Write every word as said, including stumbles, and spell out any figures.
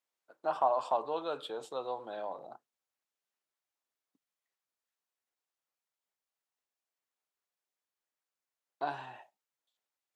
那好好多个角色都没有了。唉。